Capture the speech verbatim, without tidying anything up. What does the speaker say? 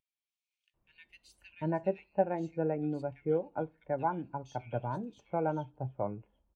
En aquests terrenys de la innovació, els que van al capdavant solen estar sols.